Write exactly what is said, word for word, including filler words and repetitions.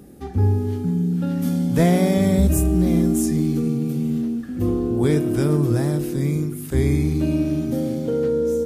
That's Nancy with the laughing face.